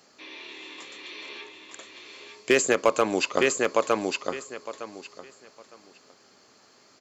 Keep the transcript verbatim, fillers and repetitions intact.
песня патамушка, песня патамушка, песня патамушка, песня патамушка.